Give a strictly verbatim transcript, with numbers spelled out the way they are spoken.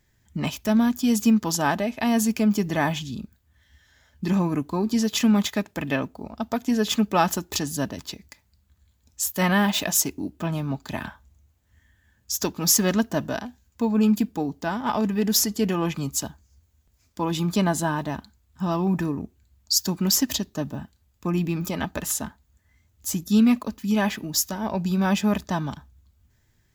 Nechtama ti jezdím po zádech a jazykem tě dráždím. Druhou rukou ti začnu mačkat prdelku a pak ti začnu plácat přes zadeček. Stenáš asi úplně mokrá. Stoupnu si vedle tebe, povolím ti pouta a odvedu si tě do ložnice. Položím tě na záda, hlavou dolů. Stoupnu si před tebe, políbím tě na prsa. Cítím, jak otvíráš ústa a objímáš ho rtama.